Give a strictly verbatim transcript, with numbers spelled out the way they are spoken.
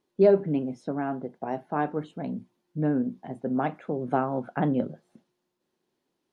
The opening is surrounded by a fibrous ring known as the mitral valve annulus.